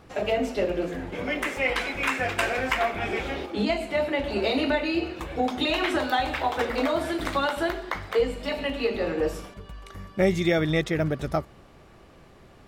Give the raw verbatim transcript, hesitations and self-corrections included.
against terrorism. You mean to say L T T is a terrorist organization? Yes, definitely. Anybody who claims a life of an innocent person is definitely a terrorist. നൈജീരിയാവിൽ നേറ്റിടം പെറ്റ